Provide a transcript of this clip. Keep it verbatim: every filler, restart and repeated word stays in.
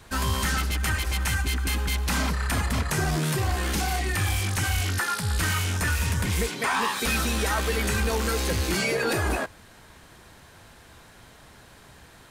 Make, make, make easy, I really need no nurse to feel it.